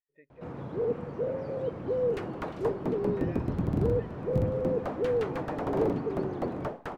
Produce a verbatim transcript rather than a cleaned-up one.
تکه